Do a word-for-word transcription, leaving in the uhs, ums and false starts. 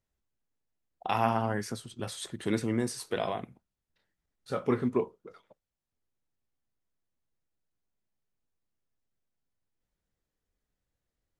Ah, esas, sus- las suscripciones a mí me desesperaban. O sea, por ejemplo,